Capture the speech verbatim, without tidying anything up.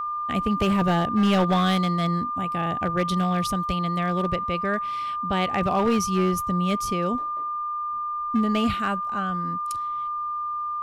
I think they have a Mia one and then like a original or something, and they're a little bit bigger, but I've always used the Mia two. And then they have um,